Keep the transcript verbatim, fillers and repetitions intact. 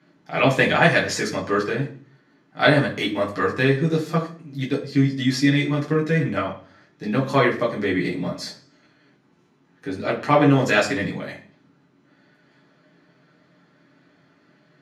I don't think I had a six-month birthday. I didn't have an eight-month birthday. Who the fuck... You, do, you, do you see an eight-month birthday? No. Then don't call your fucking baby eight months. Because probably no one's asking anyway.